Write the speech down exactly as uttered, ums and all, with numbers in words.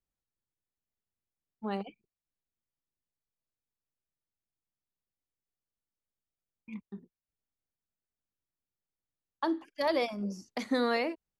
Ouais. Un challenge. Ouais.